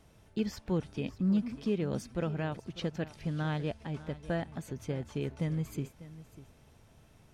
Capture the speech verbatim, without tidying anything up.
І в спорті Нік Кіріос програв у четвертьфіналі ей ті пі Асоціації тенісистів.